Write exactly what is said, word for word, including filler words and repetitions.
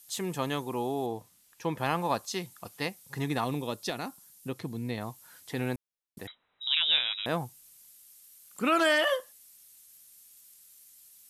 아침 저녁으로 좀 변한 것 같지? 어때? 근육이 나오는 것 같지 않아? 이렇게 묻네요. 제 눈엔 네. 그러네.